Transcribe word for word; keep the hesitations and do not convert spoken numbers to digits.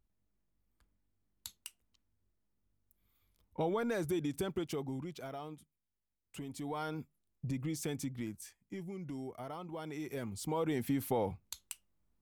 On Wednesday, the temperature will reach around twenty-one degrees centigrade, even though around one a m small rain fit fall.